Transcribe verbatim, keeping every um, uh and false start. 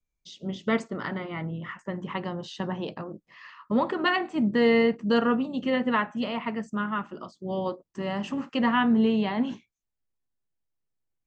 مش مش برسم انا، يعني حاسه ان دي حاجه مش شبهي قوي. وممكن بقى انت تدربيني كده، تبعتي لي اي حاجه اسمعها في الاصوات، اشوف كده هعمل ايه يعني.